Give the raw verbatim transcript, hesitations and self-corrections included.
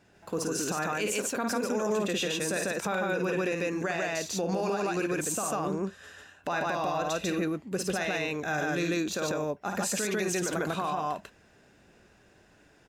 course of this time. It's, it comes from an oral tradition, so it's a poem that would have been read, well, more likely would have been sung by a bard who was playing a lute or like a stringed instrument like a harp.